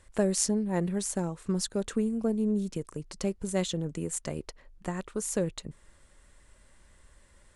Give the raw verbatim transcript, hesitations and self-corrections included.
Thurston and herself must go to England immediately to take possession of the estate. That was certain.